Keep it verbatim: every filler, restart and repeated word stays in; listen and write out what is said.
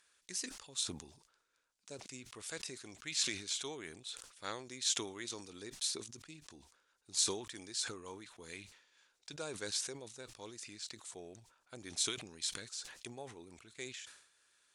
Is it possible that the prophetic and priestly historians found these stories on the lips of the people and sought in this heroic way to divest them of their polytheistic form and, in certain respects, immoral implication?